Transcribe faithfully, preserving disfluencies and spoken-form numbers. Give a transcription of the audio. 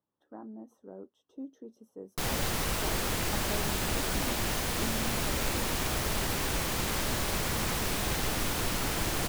Ramnes wrote two treatises on